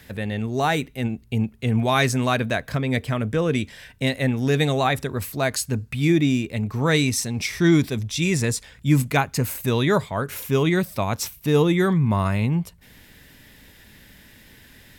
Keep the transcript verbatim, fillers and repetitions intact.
And in light, in in in wise in light of that coming accountability, and, and living a life that reflects the beauty and grace and truth of Jesus, you've got to fill your heart, fill your thoughts, fill your mind